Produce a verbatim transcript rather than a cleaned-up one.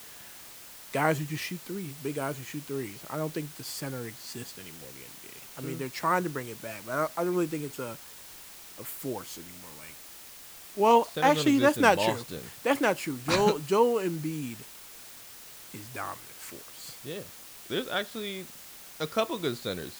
Guys who just shoot threes. Big guys who shoot threes. I don't think the center exists anymore in the N B A. I mean, mm. they're trying to bring it back, but I don't, I don't really think it's a a force anymore. Like, well, Center actually, that's not Boston. true. That's not true. Joel Joel Embiid is dominant force. Yeah, there's actually a couple good centers.